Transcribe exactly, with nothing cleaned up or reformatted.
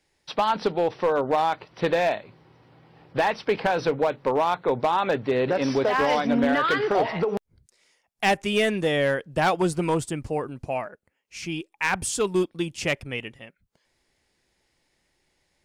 responsible for Iraq today. That's because of what Barack Obama did That's, in withdrawing American troops. At the end there, that was the most important part. She absolutely checkmated him.